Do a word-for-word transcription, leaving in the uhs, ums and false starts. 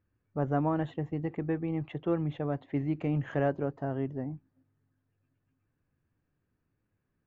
و زمانش رسیده که ببینیم چطور میشود فیزیک این خرد را تغییر دهیم.